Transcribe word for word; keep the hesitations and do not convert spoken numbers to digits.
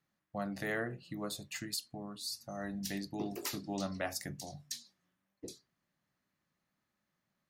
While there, he was a three-sport star in baseball, football, and basketball.